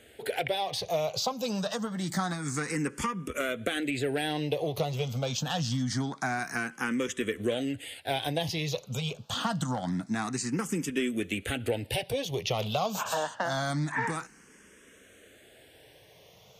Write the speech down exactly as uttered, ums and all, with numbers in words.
About uh, something that everybody kind of uh, in the pub uh, bandies around, all kinds of information as usual, uh, uh, and most of it wrong, uh, and that is the Padron. Now, this is nothing to do with the Padron peppers, which I love, um, but...